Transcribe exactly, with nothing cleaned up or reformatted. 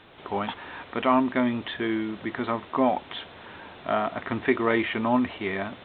point, but I'm going to, because I've got uh, a configuration on here